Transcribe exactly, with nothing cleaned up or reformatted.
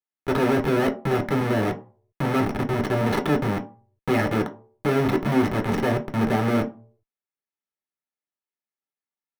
But I read that nothing more, and once the people understood me, he added, "Don't it use like a set, Madame?"